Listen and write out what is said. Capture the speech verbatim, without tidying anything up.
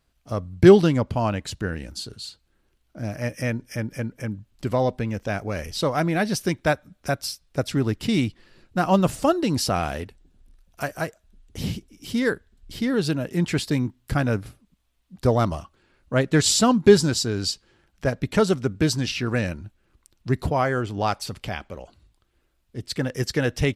uh, building upon experiences uh, and, and, and, and developing it that way. So, I mean, I just think that that's, that's really key. Now on the funding side, I, I here, here is an interesting kind of dilemma, right? There's some businesses that because of the business you're in requires lots of capital. It's going to, it's going to take